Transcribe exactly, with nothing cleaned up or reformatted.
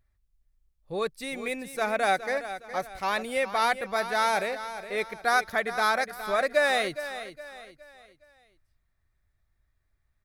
हो Chi Minh शहरक स्थानीय बाट बजार एकटा खरीदारक स्वर्ग अछि।